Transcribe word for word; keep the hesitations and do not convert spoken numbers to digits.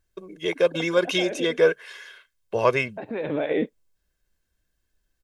ये कर, लीवर खींच, ये कर। बहुत ही। अरे भाई